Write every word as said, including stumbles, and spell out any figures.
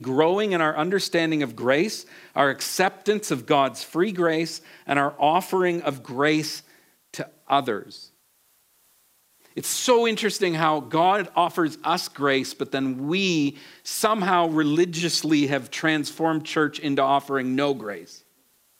growing in our understanding of grace, our acceptance of God's free grace, and our offering of grace to others. It's so interesting how God offers us grace, but then we somehow religiously have transformed church into offering no grace.